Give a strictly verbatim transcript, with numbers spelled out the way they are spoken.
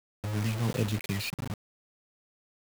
legal education